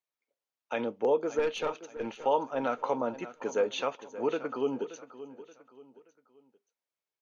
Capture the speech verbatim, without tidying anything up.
Eine Bohrgesellschaft in Form einer Kommanditgesellschaft wurde gegründet.